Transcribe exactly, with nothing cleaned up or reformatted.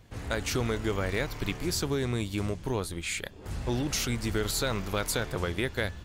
О чем и говорят приписываемые ему прозвища. Лучший диверсант двадцатого века